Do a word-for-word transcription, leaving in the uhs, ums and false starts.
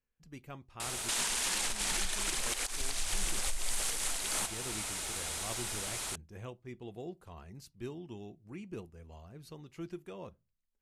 to become part of this together we can put our love into action to help people of all kinds build or rebuild their lives on the truth of God.